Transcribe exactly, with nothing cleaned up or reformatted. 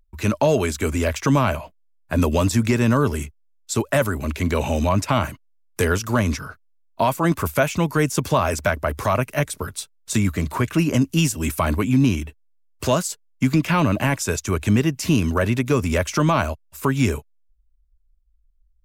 can always go the extra mile, and the ones who get in early so everyone can go home on time. There's Grainger, offering professional-grade supplies backed by product experts so you can quickly and easily find what you need. Plus, you can count on access to a committed team ready to go the extra mile for you.